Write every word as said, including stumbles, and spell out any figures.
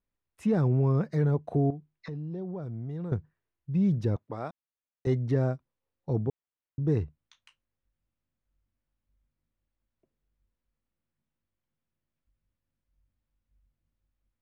tí àwọn ẹranko ẹlẹ́wà mìíràn bí ìjàpá, ẹja, ọ̀bọ bẹ́ẹ̀.